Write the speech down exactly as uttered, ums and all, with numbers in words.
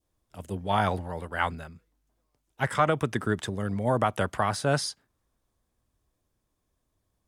of the wild world around them. I caught up with the group to learn more about their process